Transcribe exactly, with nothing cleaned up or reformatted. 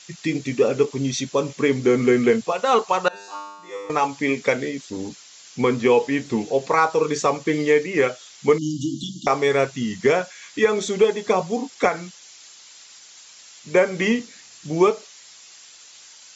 tidak ada penyisipan frame dan lain-lain. Padahal pada saat dia menampilkan itu, menjawab itu, operator di sampingnya dia menunjukkan kamera tiga yang sudah dikaburkan dan dibuat